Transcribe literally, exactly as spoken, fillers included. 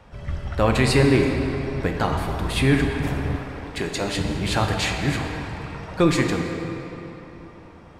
导致先令被大幅度削弱，这将是泥沙的耻辱，更是证明